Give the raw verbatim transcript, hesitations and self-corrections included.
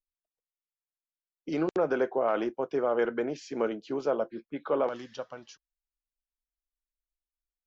in una delle quali poteva aver benissimo rinchiusa la più piccola valigia panciuta.